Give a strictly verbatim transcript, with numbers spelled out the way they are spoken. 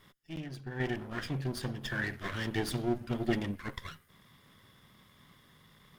He is buried in Washington Cemetery behind his old building in Brooklyn.